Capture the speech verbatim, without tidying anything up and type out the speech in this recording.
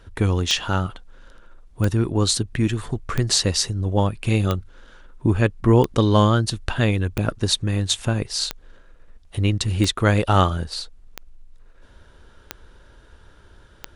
girlish heart, whether it was the beautiful princess in the white gown who had brought the lines of pain about this man's face and into his grey eyes.